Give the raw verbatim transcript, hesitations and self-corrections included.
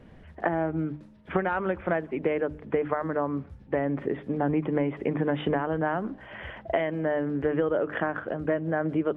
Um, voornamelijk vanuit het idee dat de Dave Warmerdam Band is nou niet de meest internationale naam. En uh, we wilden ook graag een bandnaam die wat